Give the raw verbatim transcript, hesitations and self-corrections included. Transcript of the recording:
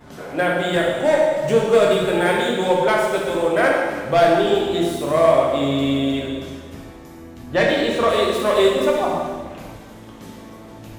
Nabi Yakub juga dikenali dua belas keturunan Bani Israel. Jadi Israel Israel itu siapa?